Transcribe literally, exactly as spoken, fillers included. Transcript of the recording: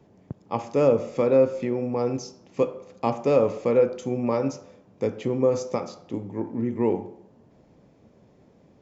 after a further few months after a further two months the tumour starts to regrow